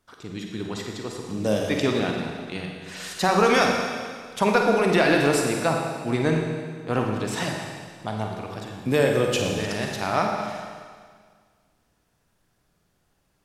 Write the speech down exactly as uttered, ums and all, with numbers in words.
그렇게 뮤직비디오 멋있게 찍었었고 네. 그때 기억이 나네요. 예. 자 그러면 정답곡을 이제 알려드렸으니까 우리는 여러분들의 사연 만나보도록 하죠. 네, 그렇죠. 네, 자.